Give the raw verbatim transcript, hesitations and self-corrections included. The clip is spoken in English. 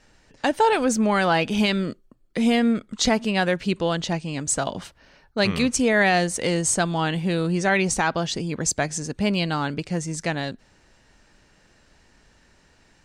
I thought it was more like him him checking other people and checking himself. Like, hmm. Gutierrez is someone who he's already established that he respects his opinion on because he's going to